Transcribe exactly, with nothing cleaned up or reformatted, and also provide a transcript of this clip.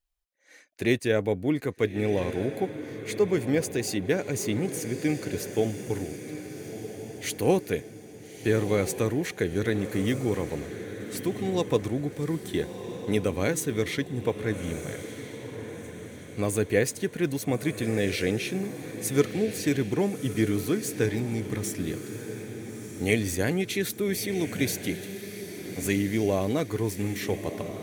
Третья бабулька подняла руку, чтобы вместо себя осенить святым крестом пруд. «Что ты?» Первая старушка, Вероника Егоровна, стукнула подругу по руке, не давая совершить непоправимое. На запястье предусмотрительной женщины сверкнул серебром и бирюзой старинный браслет. «Нельзя нечистую силу крестить», — заявила она грозным шепотом.